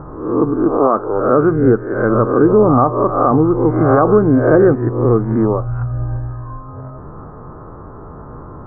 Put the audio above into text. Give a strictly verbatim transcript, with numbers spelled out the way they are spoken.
Так, даже в детстве, когда прыгала на спорт самой высокой яблони и коленки разбила.